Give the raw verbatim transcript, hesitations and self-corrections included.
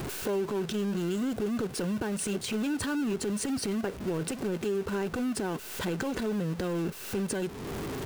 報告建議醫管局總辦事處應參與晉升選拔和職位調派工作，提高透明度，並在